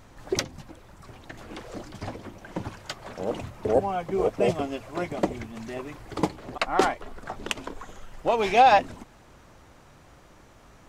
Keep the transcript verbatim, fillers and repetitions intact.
I want to do a thing on this rig I'm using, Debbie. All right. What we got